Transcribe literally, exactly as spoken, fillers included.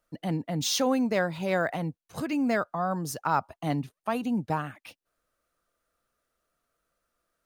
and, and showing their hair and putting their arms up and fighting back.